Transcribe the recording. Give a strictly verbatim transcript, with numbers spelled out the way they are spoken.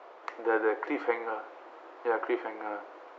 the the cliffhanger ya cliffhanger